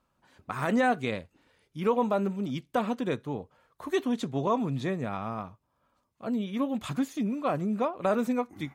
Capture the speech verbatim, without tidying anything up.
만약에 일억 원 받는 분이 있다 하더라도 그게 도대체 뭐가 문제냐. 아니 일억 원 받을 수 있는 거 아닌가? 라는 생각도